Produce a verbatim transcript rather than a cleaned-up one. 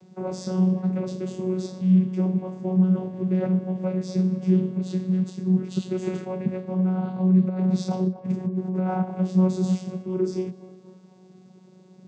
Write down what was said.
Em relação àquelas pessoas que de alguma forma não puderam comparecer no dia do procedimento cirúrgico, essas pessoas podem retornar à unidade de saúde, divulgar as nossas estruturas e